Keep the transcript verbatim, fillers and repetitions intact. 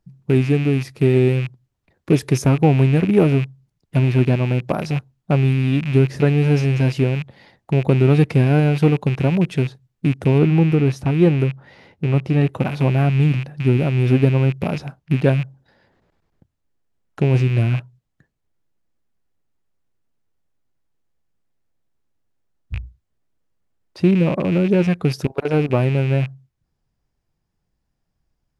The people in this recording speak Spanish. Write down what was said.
Fue diciendo es que, pues que estaba como muy nervioso. Y a mí eso ya no me pasa. A mí yo extraño esa sensación como cuando uno se queda solo contra muchos y todo el mundo lo está viendo y uno tiene el corazón a mil. Yo, a mí eso ya no me pasa. Yo ya como si nada. Sí, no, uno ya se acostumbra a esas vainas, nea.